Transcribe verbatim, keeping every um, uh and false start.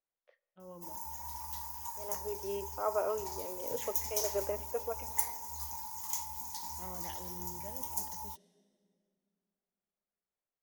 آه والله. يا لهوي! دي صعبة أوي، يعني مش متخيلة بجد إن في طفلة كده. آه لأ، والمدرس كان قافشها.